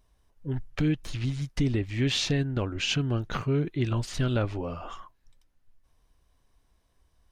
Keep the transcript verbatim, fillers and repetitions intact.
On peut y visiter les vieux chênes dans le chemin creux et l'ancien lavoir.